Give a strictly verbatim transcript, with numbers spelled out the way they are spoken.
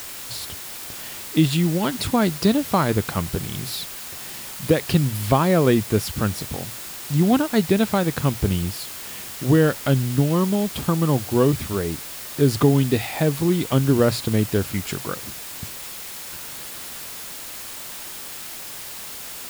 is you want to identify the companies that can violate this principle. You want to identify the companies where a normal terminal growth rate is going to heavily underestimate their future growth.